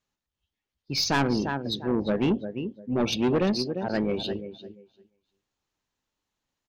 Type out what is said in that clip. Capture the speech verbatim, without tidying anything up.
Qui savi es vulga dir, molts llibres ha de llegir.